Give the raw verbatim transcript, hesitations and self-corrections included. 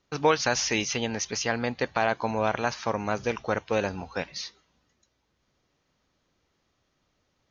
Estas bolsas se diseñan especialmente para acomodar las formas del cuerpo de las mujeres.